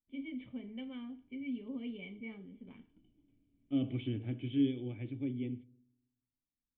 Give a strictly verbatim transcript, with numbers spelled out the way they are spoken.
就是纯的吗？就是油和盐这样子是吧？呃，不是，它就是我还是会腌